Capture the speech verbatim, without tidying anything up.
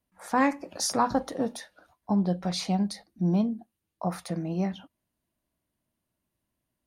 Faak slagget it om de pasjint min ofte mear.